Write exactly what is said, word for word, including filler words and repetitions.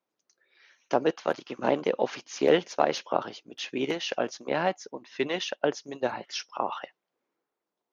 Damit war die Gemeinde offiziell zweisprachig mit Schwedisch als Mehrheits- und Finnisch als Minderheitssprache.